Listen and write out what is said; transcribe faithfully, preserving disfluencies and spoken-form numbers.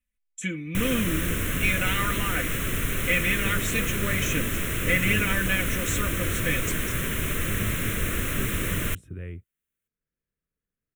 to move in our life and in our situations and in our natural circumstances. Today,